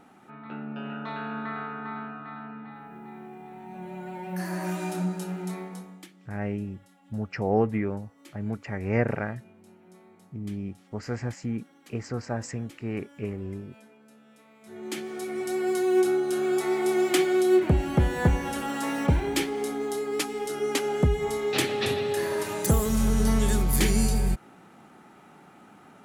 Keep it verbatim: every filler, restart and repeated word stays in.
Hay mucho odio, hay mucha guerra y cosas así. Esos hacen que el,